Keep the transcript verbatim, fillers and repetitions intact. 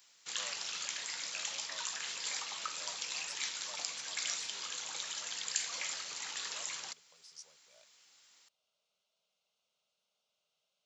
Places like that.